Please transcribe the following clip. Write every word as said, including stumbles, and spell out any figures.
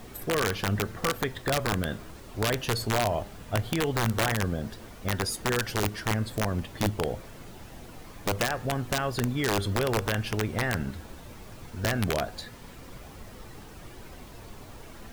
flourish under perfect government, righteous law, a healed environment, and a spiritually transformed people. But that one thousand years will eventually end. Then what?